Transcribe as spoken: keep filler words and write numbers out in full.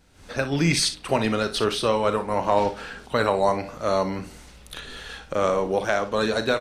At least twenty minutes or so. I don't know how quite how long um, uh, we'll have, but I, I definitely